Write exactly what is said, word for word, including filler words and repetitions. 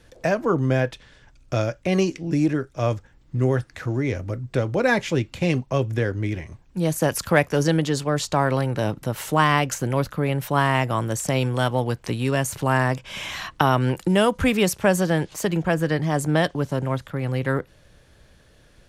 ever met uh, any leader of North Korea. But uh, what actually came of their meeting? Yes, that's correct. Those images were startling. The the flags, the North Korean flag on the same level with the U S flag. Um, no previous president, sitting president has met with a North Korean leader.